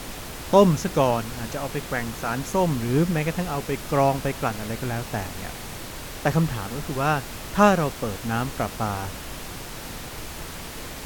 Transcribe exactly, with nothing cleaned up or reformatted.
ต้มซะก่อนอาจจะเอาไปแกว่งสารส้มหรือแม้กระทั่งเอาไปกรองไปกลั่นอะไรก็แล้วแต่เนี่ยแต่คำถามก็คือว่าถ้าเราเปิดน้ำประปา